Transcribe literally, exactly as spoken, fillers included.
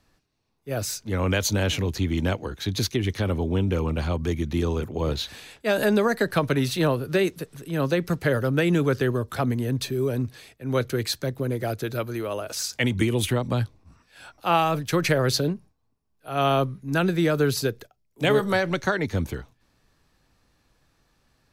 Yes. You know, and that's national T V networks. It just gives you kind of a window into how big a deal it was. Yeah, and the record companies, you know, they you know, they prepared them. They knew what they were coming into and, and what to expect when they got to W L S. Any Beatles drop by? Uh, George Harrison. Uh, none of the others that... Never were, had McCartney come through?